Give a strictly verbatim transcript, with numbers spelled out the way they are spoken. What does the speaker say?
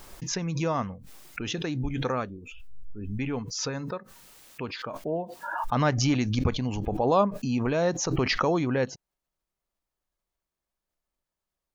медиану. То есть это и будет радиус. То есть берем центр, точка О, она делит гипотенузу пополам и является, точка О является